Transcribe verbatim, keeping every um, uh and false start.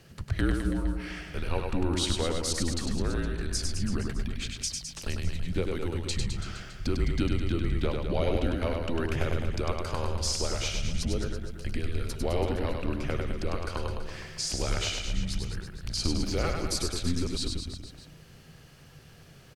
Prepare for an outdoor survival skill to learn and some gear recommendations. And you can do that by going to w w w dot wilder outdoor academy dot com slash newsletter. Again, that's wilder outdoor academy dot com slash newsletter. So with that, let's start today's episode.